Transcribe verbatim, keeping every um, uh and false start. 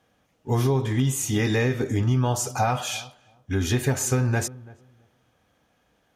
Aujourd'hui s'y élève une immense arche, le Jefferson National.